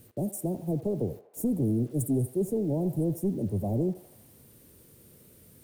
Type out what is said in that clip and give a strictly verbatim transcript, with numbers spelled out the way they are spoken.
That's not hyperbole. TruGreen is the official lawn care treatment provider